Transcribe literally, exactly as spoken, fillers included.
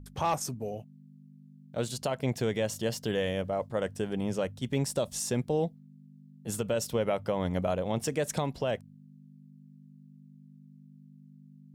It's possible. I was just talking to a guest yesterday about productivity. He's like, keeping stuff simple is the best way about going about it. Once it gets complex,